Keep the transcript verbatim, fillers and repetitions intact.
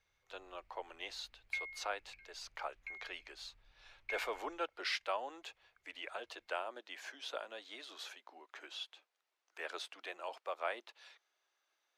Kommunist zur Zeit des Kalten Krieges, der verwundert bestaunt, wie die alte Dame die Füße einer Jesusfigur küsst. Wärest du denn auch bereit,